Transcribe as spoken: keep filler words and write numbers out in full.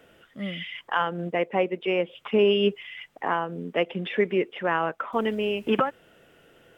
Mm. Um, they pay the G S T. Um, they contribute to our economy. 이번